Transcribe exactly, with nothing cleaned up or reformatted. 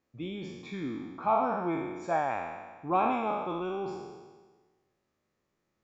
These two, covered with sand, running up the little